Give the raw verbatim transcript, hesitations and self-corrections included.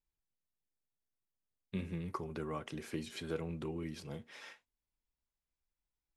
Uhum, com o The Rock, ele fez, fizeram dois, né?